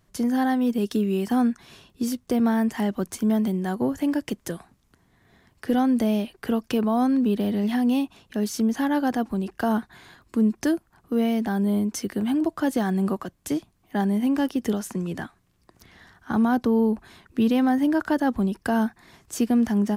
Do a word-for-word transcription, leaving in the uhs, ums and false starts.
멋진 사람이 되기 위해선 이십 대만 잘 버티면 된다고 생각했죠. 그런데 그렇게 먼 미래를 향해 열심히 살아가다 보니까 문득 왜 나는 지금 행복하지 않은 것 같지? 라는 생각이 들었습니다. 아마도 미래만 생각하다 보니까 지금 당장